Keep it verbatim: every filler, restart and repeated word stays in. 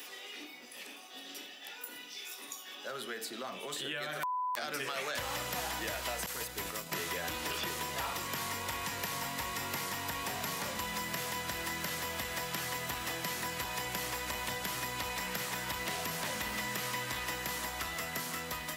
That was way too long. Also, yeah, get the f*** out of my way. Yeah, that's crispy grumpy again.